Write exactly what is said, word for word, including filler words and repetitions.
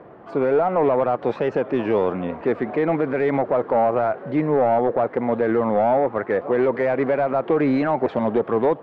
Dell'anno ho lavorato sei sette giorni, che finché non vedremo qualcosa di nuovo, qualche modello nuovo, perché quello che arriverà da Torino sono due prodotti